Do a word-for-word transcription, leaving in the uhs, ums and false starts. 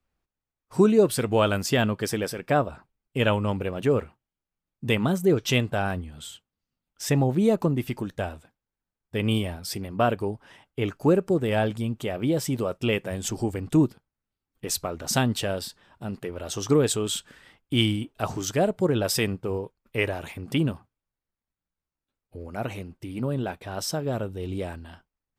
Julio observó al anciano que se le acercaba. Era un hombre mayor, de más de ochenta años. Se movía con dificultad. Tenía, sin embargo, el cuerpo de alguien que había sido atleta en su juventud. Espaldas anchas, antebrazos gruesos y, a juzgar por el acento, era argentino. Un argentino en la casa gardeliana,